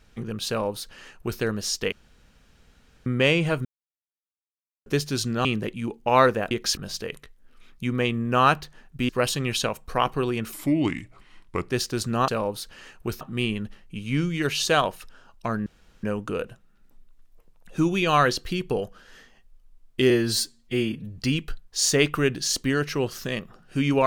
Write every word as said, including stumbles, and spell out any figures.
themselves with their mistake. You may have this does not mean that you are that mistake. You may not be expressing yourself properly and fully, but this does not themselves with mean you yourself are no good. Who we are as people is a deep, sacred, spiritual thing. Who you are